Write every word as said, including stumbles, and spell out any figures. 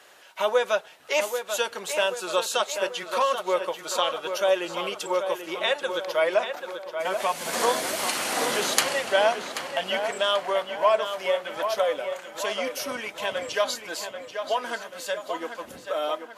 However, if However, circumstances if are such that you can't work off the side of the trailer and you need to work off the end of the trailer, no problem at all. Just spin it round and you can now work right off the end of the trailer. So you truly can adjust this one hundred percent for your uh,